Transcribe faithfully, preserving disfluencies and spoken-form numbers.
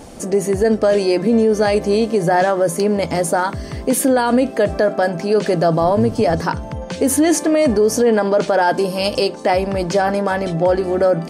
इस डिसीजन पर यह भी न्यूज आई थी कि ज़ारा वसीम ने ऐसा इस्लामिक कट्टरपंथियों के दबाव में किया था। इस लिस्ट में दूसरे नंबर पर आती हैं एक टाइम में जानी मानी बॉलीवुड और